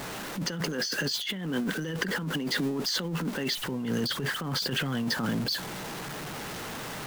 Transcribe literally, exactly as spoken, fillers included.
Douglas, as chairman, led the company towards solvent-based formulas with faster drying times.